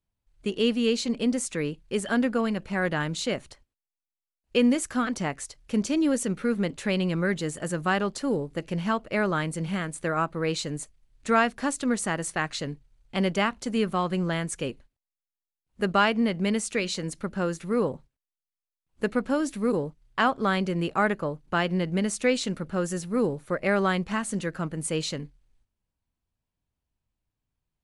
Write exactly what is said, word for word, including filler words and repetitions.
The aviation industry is undergoing a paradigm shift. In this context, continuous improvement training emerges as a vital tool that can help airlines enhance their operations, drive customer satisfaction, and adapt to the evolving landscape. The Biden administration's proposed rule. The proposed rule, outlined in the article Biden administration proposes rule for airline passenger compensation,